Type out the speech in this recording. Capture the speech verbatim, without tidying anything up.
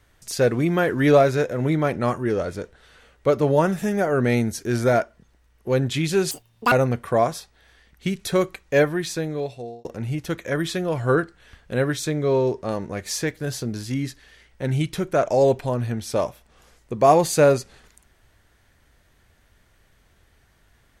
said we might realize it and we might not realize it. But the one thing that remains is that when Jesus died on the cross, he took every single hole and he took every single hurt and every single um, like sickness and disease, and he took that all upon himself. The Bible says